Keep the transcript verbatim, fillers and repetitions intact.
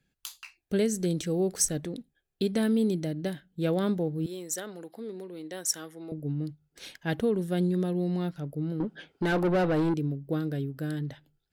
Pulezidenti owookusatu Idi Amin Dada yawamba obuyinza mu lukumi mu lwenda nsanvu mu gumu ate oluvannyuma lw'omwaka gumu n'agoba abayindi mu ggwanga Uganda.